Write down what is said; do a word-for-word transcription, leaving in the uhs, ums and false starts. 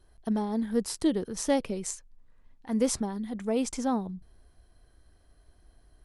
a man who had stood at the staircase, and this man had raised his arm.